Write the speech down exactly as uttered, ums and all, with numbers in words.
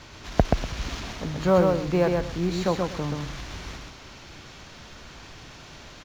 джой сбер еще кто